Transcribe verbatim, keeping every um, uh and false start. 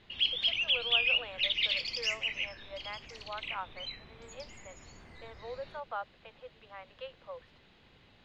It tipped a little as it landed so that Cyril and Andrea naturally walked off it, and in an instant, it had rolled itself up and hid behind a gate post.